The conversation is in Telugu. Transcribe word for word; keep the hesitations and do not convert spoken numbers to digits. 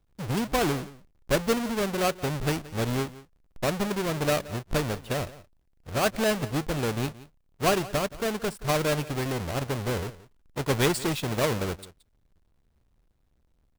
ద్వీపాలు పద్దెనిమిది వందల తొంభై మరియు పంతొమ్మిది వందల ముప్పై మధ్య రాట్లాండ్ ద్వీపంలోని వారి తాత్కాలిక స్థావరానికి వెళ్లే మార్గంలో ఒక వే స్టేషన్ గా ఉండవచ్చు.